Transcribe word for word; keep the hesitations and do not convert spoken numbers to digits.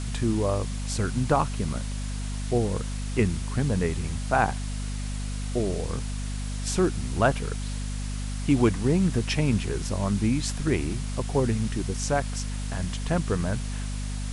to a certain document, or incriminating fact, or certain letters. He would ring the changes on these three according to the sex and temperament